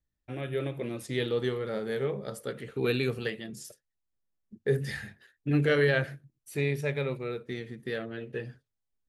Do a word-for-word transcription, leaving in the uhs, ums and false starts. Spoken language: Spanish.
No, yo no conocí el odio verdadero hasta que jugué League of Legends. Este, nunca había. Sí, sácalo por ti, definitivamente.